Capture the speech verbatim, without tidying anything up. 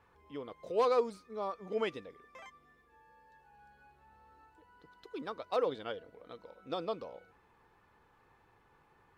ようなコアがうがうごめいてんだけど。特になんかあるわけじゃないよね、これ。なんか、な、なんだ